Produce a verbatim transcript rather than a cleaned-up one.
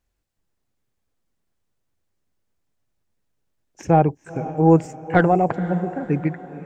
शाहरुख, वो थर्ड वाला ऑप्शन कर देता, रिपीट।